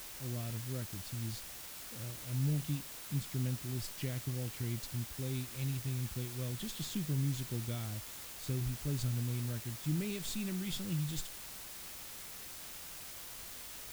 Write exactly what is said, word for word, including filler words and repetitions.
a lot of records. He's uh, a multi-instrumentalist, jack of all trades, can play anything and play it well. Just a super musical guy. So he plays on the main records. You may have seen him recently. He just